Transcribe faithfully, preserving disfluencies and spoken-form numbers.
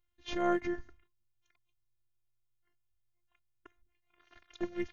charger. And we